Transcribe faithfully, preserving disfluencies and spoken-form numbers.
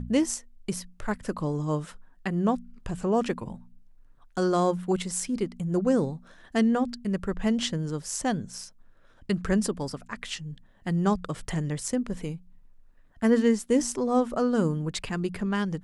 This is practical love and not pathological, a love which is seated in the will and not in the propensions of sense, in principles of action and not of tender sympathy. And it is this love alone which can be commanded